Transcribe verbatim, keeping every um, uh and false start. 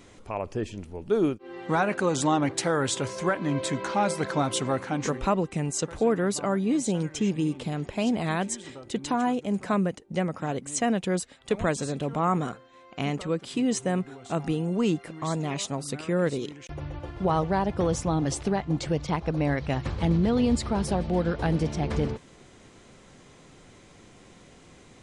politicians will do. Radical Islamic terrorists are threatening to cause the collapse of our country. Republican supporters are using T V campaign ads to tie incumbent Democratic senators to President Obama and to accuse them of being weak on national security. While radical Islamists threaten to attack America and millions cross our border undetected,